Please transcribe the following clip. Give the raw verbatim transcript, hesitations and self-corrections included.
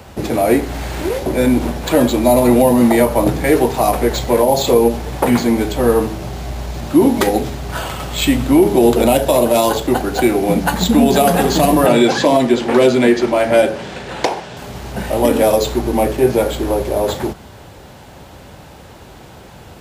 tonight in terms of not only warming me up on the table topics, but also using the term Googled. She Googled, and I thought of Alice Cooper too. When school's out for the summer, and this song just resonates in my head. I like Alice Cooper. My kids actually like Alice Cooper.